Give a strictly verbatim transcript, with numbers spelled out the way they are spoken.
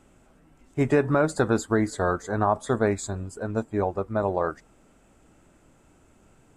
He did most of his research and observations in the field of metallurgy.